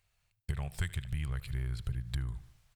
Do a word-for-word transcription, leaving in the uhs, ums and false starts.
They don't think it be like it is, but it do.